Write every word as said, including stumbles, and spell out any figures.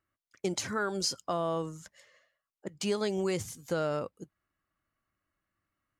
in terms of dealing with the